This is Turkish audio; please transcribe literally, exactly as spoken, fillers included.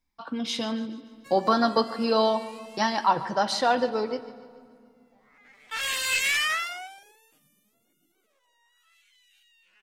Bakmışım, o bana bakıyor. Yani arkadaşlar da böyle